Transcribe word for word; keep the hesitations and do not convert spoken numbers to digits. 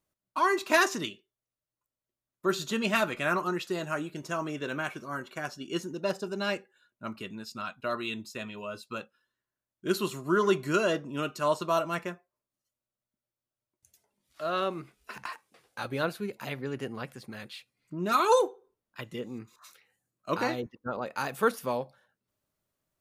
Orange Cassidy versus Jimmy Havoc. And I don't understand how you can tell me that a match with Orange Cassidy isn't the best of the night. No, I'm kidding. It's not. Darby and Sammy was. But this was really good. You want to tell us about it, Micah? Um, I'll be honest with you. I really didn't like this match. No? I didn't. Okay. I did not like. I first of all,